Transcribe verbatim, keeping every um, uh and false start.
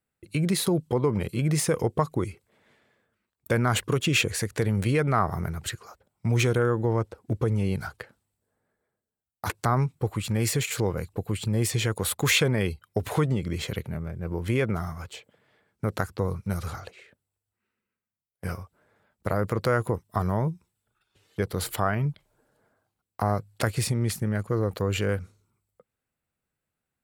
i když jsou podobné, i když se opakují, ten náš protišek, se kterým vyjednáváme například, může reagovat úplně jinak. A tam, pokud nejseš člověk, pokud nejseš jako zkušený obchodník, když řekneme, nebo vyjednávač, no tak to neodhalíš. Jo. Právě proto jako ano, je to fajn a taky si myslím jako za to, že